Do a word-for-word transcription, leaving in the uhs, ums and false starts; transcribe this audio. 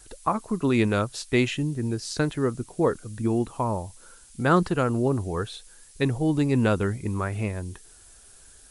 but awkwardly enough stationed in the center of the court of the old hall, mounted on one horse and holding another in my hand.